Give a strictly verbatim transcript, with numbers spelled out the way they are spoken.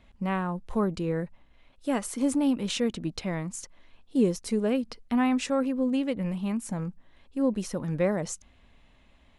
Now, poor dear, yes, his name is sure to be Terence. He is too late, and I am sure he will leave it in the hansom. He will be so embarrassed.